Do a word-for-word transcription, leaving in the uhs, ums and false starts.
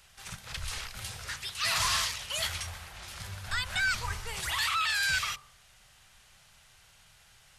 I'm not! Poor thing!